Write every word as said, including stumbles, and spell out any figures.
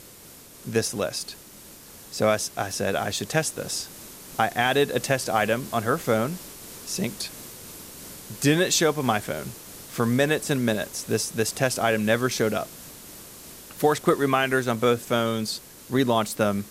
this list. So I, I said I should test this. I added a test item on her phone, synced. Didn't show up on my phone for minutes and minutes. This this test item never showed up. Forced quit reminders on both phones, relaunched them,